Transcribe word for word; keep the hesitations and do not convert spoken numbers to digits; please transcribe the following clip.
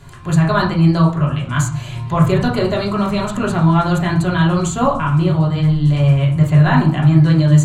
pues acaban teniendo problemas. Por cierto, que hoy también conocíamos que los abogados de Antón Alonso, amigo del, eh, de Cerdán y también dueño de